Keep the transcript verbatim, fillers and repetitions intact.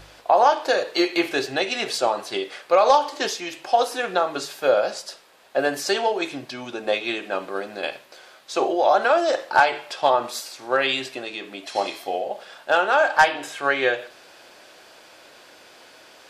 I like to, if, if there's negative signs here, but I like to just use positive numbers first and then see what we can do with the negative number in there. So well, I know that eight times three is going to give me twenty-four, and I know eight and three are